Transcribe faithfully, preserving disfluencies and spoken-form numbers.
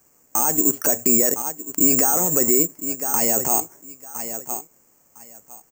आज उसका टीजर आज ग्यारह बजे आया था आया था आया था